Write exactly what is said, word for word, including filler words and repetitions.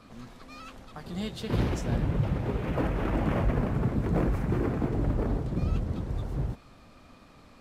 I can hear chickens though.